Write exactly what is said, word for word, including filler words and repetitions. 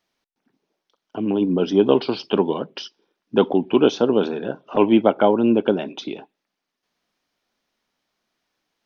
Amb la invasió dels ostrogots, de cultura cervesera, el vi va caure en decadència.